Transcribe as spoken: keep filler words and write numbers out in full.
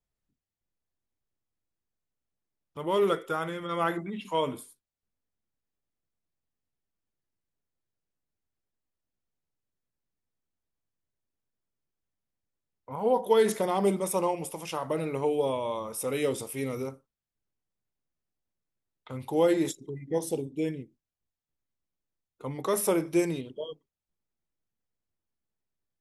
طب اقول لك يعني ما ما عجبنيش خالص. هو كويس، كان عامل مثلا هو مصطفى شعبان اللي هو سرية وسفينة ده، كان كويس وكان مكسر الدنيا. كان مكسر الدنيا.